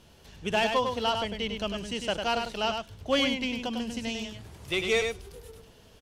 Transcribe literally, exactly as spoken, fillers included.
विधायकों के खिलाफ एंटी इनकम्बेंसी, सरकार के खिलाफ कोई एंटी इनकम्बेंसी नहीं है। देखिए